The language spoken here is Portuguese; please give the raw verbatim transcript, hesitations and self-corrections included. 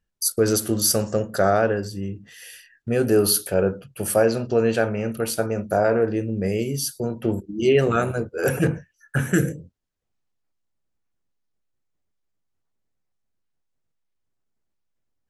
As coisas tudo são tão caras e, meu Deus, cara, tu, tu faz um planejamento orçamentário ali no mês, quando tu vê lá na...